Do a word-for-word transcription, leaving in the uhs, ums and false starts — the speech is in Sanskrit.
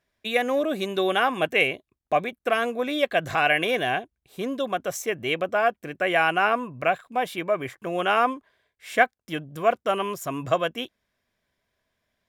पय्यन्नूरुहिन्दूनां मते, पवित्राङ्गुलीयकधारणेन हिन्दुमतस्य देवतात्रितयानां ब्रह्मशिवविष्णूनां शक्त्युद्वर्तनं सम्भवति।